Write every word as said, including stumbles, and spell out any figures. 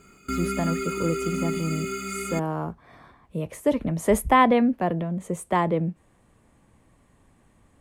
zůstanou v těch ulicích zavřený s, jak se to řekneme, se stádem, pardon, se stádem